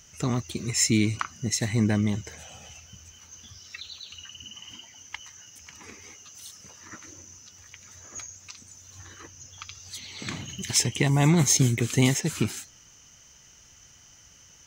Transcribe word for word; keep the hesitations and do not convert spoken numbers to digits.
estão aqui nesse, nesse arrendamento. Essa aqui é a mais mansinha que eu tenho, essa aqui.